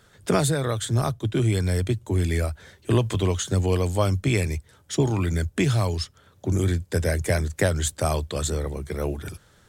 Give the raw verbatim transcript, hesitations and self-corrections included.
Tämän seurauksena akku tyhjenee ja pikkuhiljaa ja lopputuloksena voi olla vain pieni, surullinen pihaus, kun yritetään käynnistää autoa seuraavan kerran uudelleen.